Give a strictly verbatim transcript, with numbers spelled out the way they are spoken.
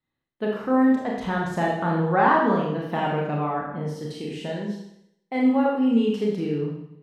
the current attempts at unraveling the fabric of our institutions, and what we need to do